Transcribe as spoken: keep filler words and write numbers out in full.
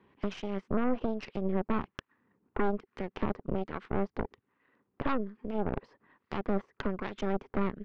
as she has no hinge in her back, and the cat made of roasted plum livers. Let us congratulate them.